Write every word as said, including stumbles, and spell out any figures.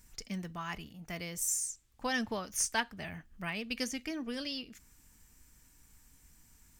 in the body that is quote unquote stuck there, right? Because you can really